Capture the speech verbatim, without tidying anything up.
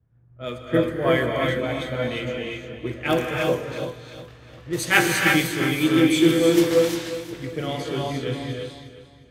of tripwire visualization without the focus. This happens to be for medium super, but you can also do this